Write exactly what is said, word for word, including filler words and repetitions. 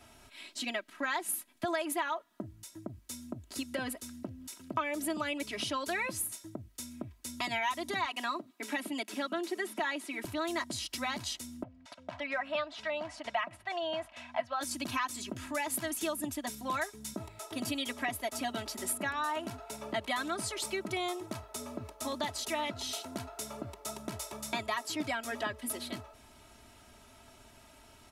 So you're gonna press the legs out. Keep those arms in line with your shoulders. And they're at a diagonal. You're pressing the tailbone to the sky, so you're feeling that stretch through your hamstrings, to the backs of the knees, as well as to the calves as you press those heels into the floor. Continue to press that tailbone to the sky. Abdominals are scooped in. Hold that stretch. And that's your downward dog position.